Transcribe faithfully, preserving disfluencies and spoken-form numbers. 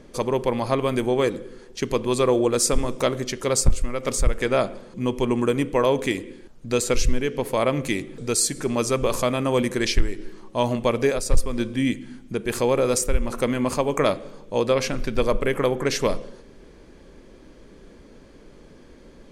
خبرو پر مهال باندې وویل چې په دوه زره ولسم کال کې چې کله سرشمیره تر سره کېده نو په لومړني پړاو کې د سرشمیرې په فارم کې د سیک مذهب خانه نه ولیکل شوی او هم پر دې اساس باندې دوی د پیښور د ستر محکمې مخه وکړه او دغه شانتي دغه پریکړه وکړه شو